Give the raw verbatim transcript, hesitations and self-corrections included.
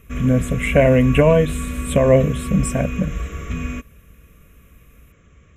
of sharing joys, sorrows, and sadness.